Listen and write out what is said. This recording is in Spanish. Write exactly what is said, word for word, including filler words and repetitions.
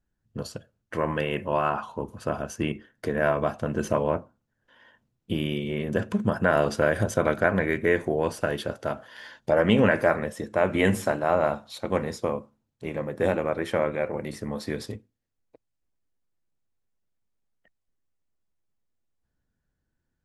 no sé, romero, ajo, cosas así, que le da bastante sabor. Y después más nada, o sea, es hacer la carne que quede jugosa y ya está. Para mí una carne, si está bien salada, ya con eso, y lo metes a la parrilla va a quedar buenísimo, sí o sí.